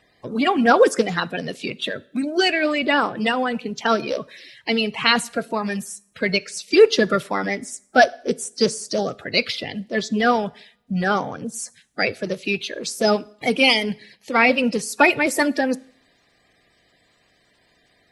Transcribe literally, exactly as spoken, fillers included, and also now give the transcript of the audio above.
We don't know what's going to happen in the future. We literally don't. No one can tell you. I mean, past performance predicts future performance, but it's just still a prediction. There's no knowns, right, for the future. So again, thriving despite my symptoms,